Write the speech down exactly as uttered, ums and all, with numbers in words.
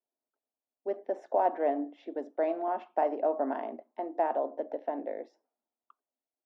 With the Squadron, she was brainwashed by the Overmind and battled the Defenders.